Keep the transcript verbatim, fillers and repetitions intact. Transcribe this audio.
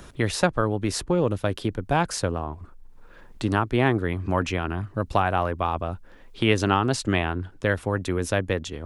Your supper will be spoiled if I keep it back so long." "Do not be angry, Morgiana," replied Ali Baba. "He is an honest man, therefore do as I bid you."